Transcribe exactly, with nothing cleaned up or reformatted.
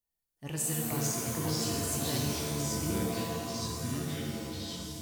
Разрывался в клочья сигаретный свет.